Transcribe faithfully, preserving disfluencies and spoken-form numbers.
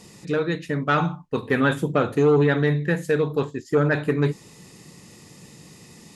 Claudia Sheinbaum, porque no es su partido, obviamente, ser oposición aquí en México